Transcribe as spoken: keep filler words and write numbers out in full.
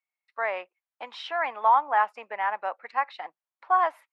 spray, ensuring long-lasting banana boat protection. Plus,